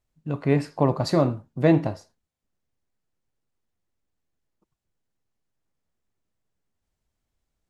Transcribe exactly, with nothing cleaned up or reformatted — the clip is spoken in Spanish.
lo que es colocación, ventas.